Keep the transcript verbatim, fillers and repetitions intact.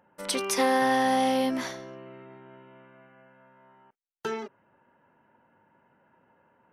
After time,